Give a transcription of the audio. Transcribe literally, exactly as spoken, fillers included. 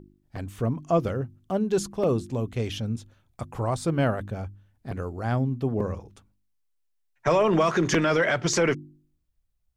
and from other, undisclosed locations across America and around the world. Hello and welcome to another episode of